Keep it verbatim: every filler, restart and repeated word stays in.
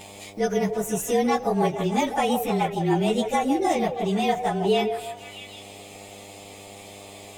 lo que nos posiciona como el primer país en Latinoamérica y uno de los primeros también